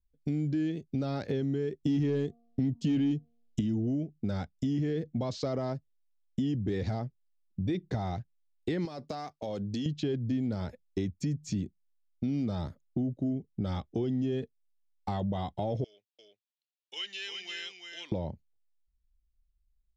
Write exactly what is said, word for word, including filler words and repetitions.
ndị na-eme ihe nkiri iwu na ihe gbasara ibe ha, dịka ịmata ọdịiche dị n'etiti nna ukwu na onye agba ọhụụ, onye nwe ụlọ.